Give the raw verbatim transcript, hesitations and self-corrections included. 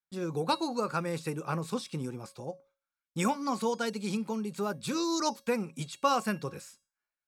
じゅうごカ国が加盟しているあの組織によりますと、日本の相対的貧困率は じゅうろくてんいちパーセント です。